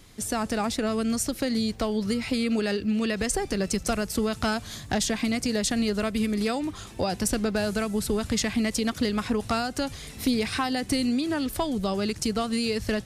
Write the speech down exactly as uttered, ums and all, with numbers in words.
الساعة العاشرة والنصف لتوضيح الملابسات التي اضطرت سواق الشاحنات إلى شن إضرابهم اليوم. وتسبب إضراب سواق شاحنة نقل المحروقات في حالة من الفوضى والاكتظاظ إثر